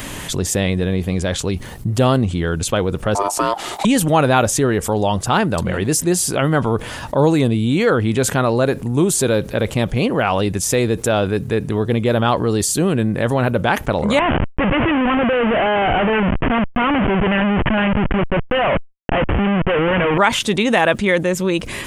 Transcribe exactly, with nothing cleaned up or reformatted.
actually saying that anything is actually done here, despite what the president said. He has wanted out of Syria for a long time, though, Mary. This, this I remember early in the year, he just kind of let it loose at a at a campaign rally that say that uh, that, that we're going to get him out really soon, and everyone had to backpedal around. Yes, but this is one of those uh, other promises, and now he's trying to fulfill. It seems that we're in a rush to do that up here this week.